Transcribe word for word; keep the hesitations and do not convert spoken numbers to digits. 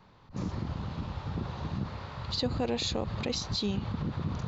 все хорошо прости